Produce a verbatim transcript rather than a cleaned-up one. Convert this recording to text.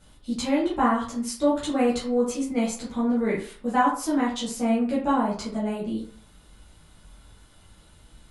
He turned about and stalked away towards his nest upon the roof, without so much as saying good-bye to the lady.